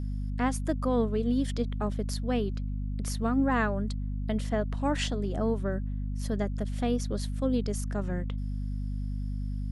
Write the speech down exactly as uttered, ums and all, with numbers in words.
As the gull relieved it of its weight, it swung round and fell partially over so that the face was fully discovered.